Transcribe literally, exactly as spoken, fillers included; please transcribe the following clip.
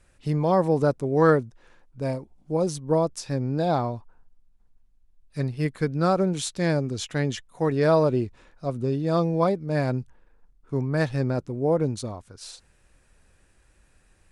He marveled at the word that was brought to him now, and he could not understand the strange cordiality of the young white man who met him at the warden's office.